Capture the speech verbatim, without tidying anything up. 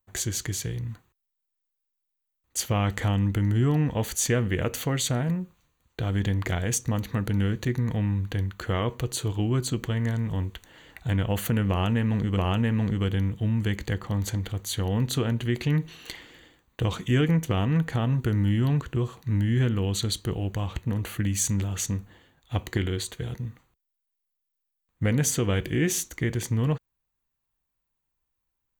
Praxis gesehen. Zwar kann Bemühung oft sehr wertvoll sein, da wir den Geist manchmal benötigen, um den Körper zur Ruhe zu bringen und eine offene Wahrnehmung über Wahrnehmung über den Umweg der Konzentration zu entwickeln, doch irgendwann kann Bemühung durch müheloses Beobachten und Fließen lassen abgelöst werden. Wenn es soweit ist, geht es nur noch